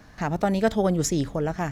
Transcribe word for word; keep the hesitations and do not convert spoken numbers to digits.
ค่ะเพราะตอนนี้ก็โทรกันอยู่สี่คนแล้วค่ะ